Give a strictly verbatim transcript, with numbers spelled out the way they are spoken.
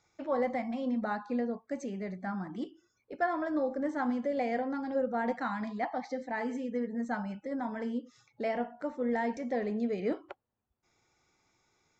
ഇതുപോലെ തന്നെ ഇനി ബാക്കിയുള്ളതൊക്കെ ചെയ്തെടുത്താൽ മതി. ഇപ്പൊ നമ്മൾ നോക്കുന്ന സമയത്ത് ലെയർ ഒന്നും അങ്ങനെ ഒരുപാട് കാണില്ല, പക്ഷെ ഫ്രൈ ചെയ്ത് വരുന്ന സമയത്ത് നമ്മൾ ഈ ലെയർ ഒക്കെ ഫുള്ളായിട്ട് തെളിഞ്ഞു വരും.